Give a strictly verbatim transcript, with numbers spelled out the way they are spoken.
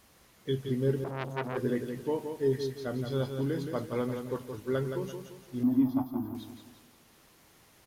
El primer uniforme del equipo es camisas azules, pantalones cortos blancos y medias azules.